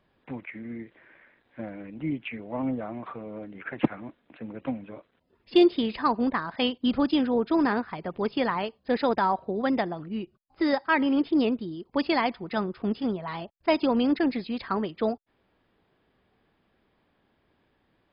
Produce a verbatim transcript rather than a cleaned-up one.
布局呃力举汪洋和李克强这么个动作。掀起唱红打黑，意图进入中南海的薄熙来则受到胡温的冷遇。自二零零七年底薄熙来主政重庆以来，在九名政治局常委中，